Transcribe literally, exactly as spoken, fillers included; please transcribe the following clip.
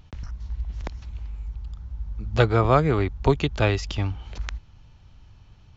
договаривай по китайски